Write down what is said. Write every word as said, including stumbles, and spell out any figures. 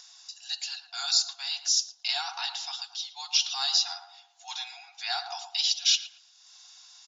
Little Earthquakes eher einfache Keyboard-Streicher wurde nun Wert auf echte Stimmen.